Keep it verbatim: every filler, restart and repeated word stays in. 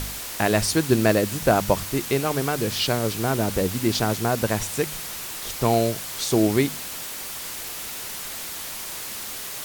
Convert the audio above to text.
à la suite d'une maladie, tu as apporté énormément de changements dans ta vie, des changements drastiques qui t'ont sauvé